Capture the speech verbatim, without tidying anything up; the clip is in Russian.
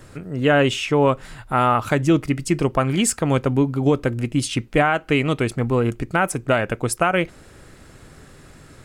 Я еще а, ходил к репетитору по английскому, это был год так две тысячи пятый, ну, то есть мне было лет пятнадцать, да, я такой старый.